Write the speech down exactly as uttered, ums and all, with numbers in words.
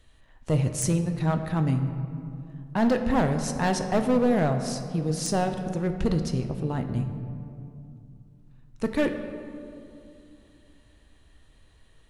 They had seen the Count coming, and at Paris, as everywhere else, he was served with the rapidity of lightning. The coach